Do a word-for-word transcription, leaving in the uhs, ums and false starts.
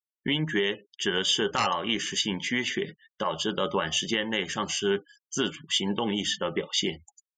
晕厥指的是大脑意识性缺血导致的短时间内丧失自主行动意识的表现。